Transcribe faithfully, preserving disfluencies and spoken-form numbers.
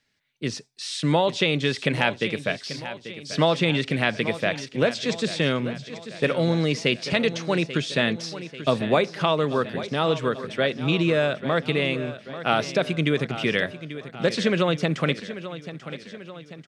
is small changes can have big effects. Small changes can have big effects. Let's just assume that only, say, ten to twenty percent of white-collar workers, knowledge workers, right? Media, marketing, uh, stuff you can do with a computer. Let's assume it's only ten, twenty percent.